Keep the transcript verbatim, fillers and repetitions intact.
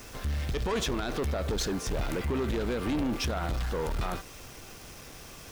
E poi c'è un altro tratto essenziale, quello di aver rinunciato a